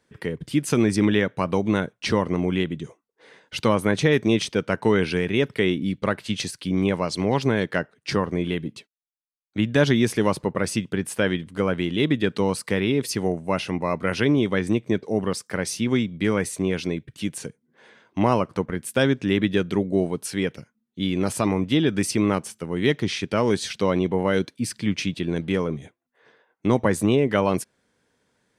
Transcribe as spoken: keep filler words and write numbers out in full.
Редкая птица на Земле подобна черному лебедю, что означает нечто такое же редкое и практически невозможное, как черный лебедь. Ведь даже если вас попросить представить в голове лебедя, то, скорее всего, в вашем воображении возникнет образ красивой белоснежной птицы. Мало кто представит лебедя другого цвета. И на самом деле до семнадцатого века считалось, что они бывают исключительно белыми. Но позднее голландские